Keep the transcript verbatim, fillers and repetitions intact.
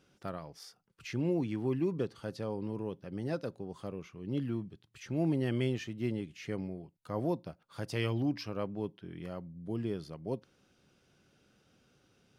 старался. Почему его любят, хотя он урод, а меня такого хорошего не любят? Почему у меня меньше денег, чем у кого-то, хотя я лучше работаю, я более заботливый?